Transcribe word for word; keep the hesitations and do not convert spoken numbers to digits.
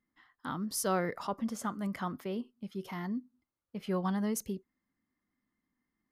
Um, so hop into something comfy if you can. If you're one of those people